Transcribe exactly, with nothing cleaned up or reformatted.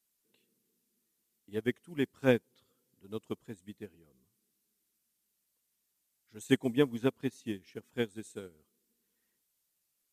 et avec tous les prêtres de notre presbytérium. Je sais combien vous appréciez, chers frères et sœurs,